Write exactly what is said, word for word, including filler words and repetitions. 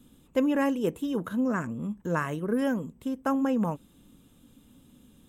แต่มีรายละเอียดที่อยู่ข้างหลังหลายเรื่องที่ต้องไม่มอง